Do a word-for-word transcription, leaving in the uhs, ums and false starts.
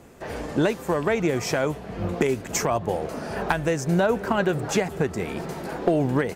Late for a radio show, big trouble. And there's no kind of jeopardy or risk.